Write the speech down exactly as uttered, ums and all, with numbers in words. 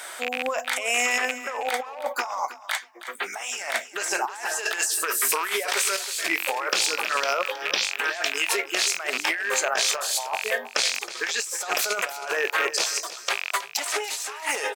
And welcome. Man, listen, I've said this for three episodes, maybe four episodes in a row. When that music hits my ears and I start talking, there's just something about it that just gets me excited.